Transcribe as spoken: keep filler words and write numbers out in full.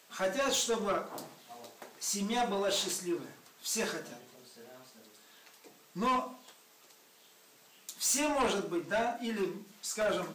Хотят, чтобы семья была счастливая. Все хотят. Но все, может быть, да, или, скажем,